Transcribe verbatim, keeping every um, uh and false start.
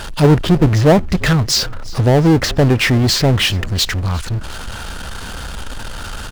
I would keep exact accounts of all the expenditure you sanctioned, Mister Boffin.